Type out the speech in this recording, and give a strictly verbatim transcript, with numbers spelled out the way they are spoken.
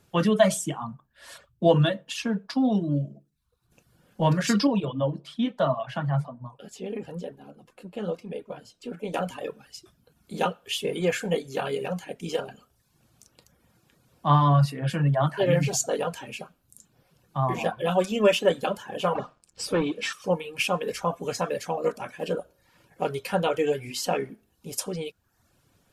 我就在想，我们是住我们是住有楼梯的上下层吗？其实这个很简单的，跟跟楼梯没关系，就是跟阳台有关系。阳血液顺着阳阳台滴下来了。啊、哦，血液顺着阳台。那人是死在阳台上。啊、哦。然后因为是在阳台上嘛，所以说明上面的窗户和下面的窗户都是打开着的。然后你看到这个雨下雨，你凑近